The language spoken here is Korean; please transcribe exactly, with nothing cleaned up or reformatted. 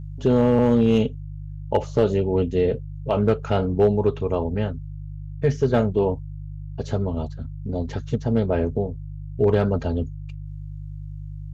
통증이 없어지고 이제 완벽한 몸으로 돌아오면 헬스장도 같이 한번 가자. 난 작심 삼 일 말고 올해 한번 다녀볼게.